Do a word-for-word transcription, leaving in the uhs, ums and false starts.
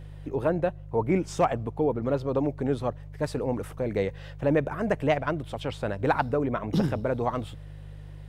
اوغندا هو جيل صاعد بقوه بالمناسبه، وده ممكن يظهر في كاس الامم الافريقيه الجايه. فلما يبقى عندك لاعب عنده تسعتاشر سنه بيلعب دولي مع منتخب بلده وهو عنده